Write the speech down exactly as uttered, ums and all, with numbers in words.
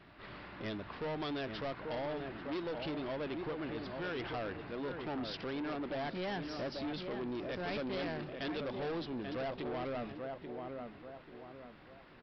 And the chrome on that truck, all relocating all that equipment is very hard. The little chrome strainer on the back, yes. that's used for when you, that's right on the end, end of the hose when you're drafting water out. Drafting water out. Drafting water out.